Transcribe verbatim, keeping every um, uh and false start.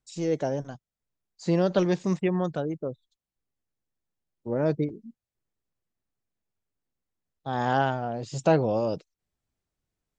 Sí, de cadena. Si no, tal vez un cien montaditos. Bueno, ti- ah, ese está God.